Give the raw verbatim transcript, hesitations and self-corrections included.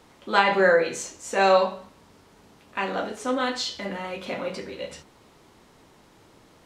libraries. So I love it so much and I can't wait to read it.